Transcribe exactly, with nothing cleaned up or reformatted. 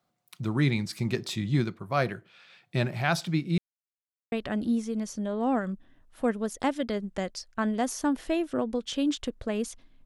the readings can get to you, the provider. And it has to be easy. Great uneasiness and alarm, for it was evident that, unless some favorable change took place,